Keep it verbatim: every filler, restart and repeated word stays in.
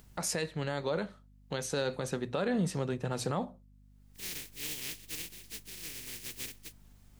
A sétimo, né, agora? Com essa, com essa vitória em cima do Internacional?